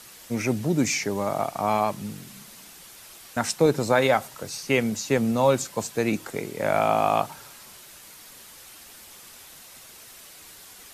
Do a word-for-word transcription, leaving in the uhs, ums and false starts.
уже будущего. А на что это заявка? семь ноль с Коста-Рикой.